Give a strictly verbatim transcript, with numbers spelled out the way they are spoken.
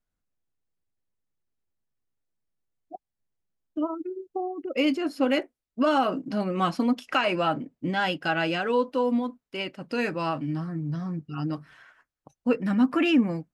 なるほど。え、じゃあそれは、多分まあその機会はないからやろうと思って、例えば、なんなんだ、あの、ほ生クリームを